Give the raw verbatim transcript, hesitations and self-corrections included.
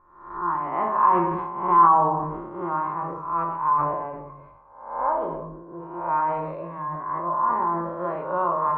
and I'm now, you know, I have this podcast, and I, and I'm on, like, oh, I